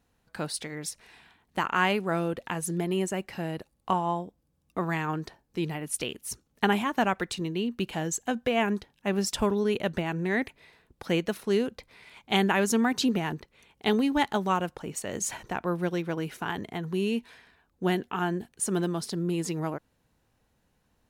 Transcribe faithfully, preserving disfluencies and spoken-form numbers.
coasters that I rode as many as I could all around the United States. And I had that opportunity because of band. I was totally a band nerd, played the flute, and I was a marching band. And we went a lot of places that were really, really fun. And we went on some of the most amazing roller